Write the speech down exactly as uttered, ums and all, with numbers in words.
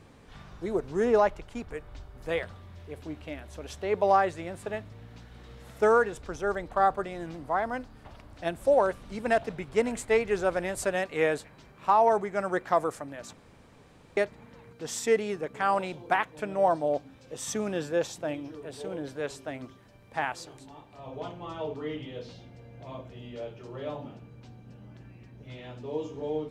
We would really like to keep it there if we can. So to stabilize the incident. Third is preserving property and environment. And fourth, even at the beginning stages of an incident, is how are we going to recover from this? Get the city, the county back to normal as soon as this thing, as soon as this thing passes. A one mile radius of the uh, derailment, and those roads